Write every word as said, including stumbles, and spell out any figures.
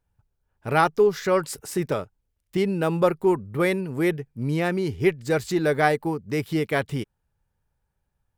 रातो सर्ट्ससित तिन नम्बरको Dwyane Wade Miami Heat jersey लगाएको देखिएका थिए।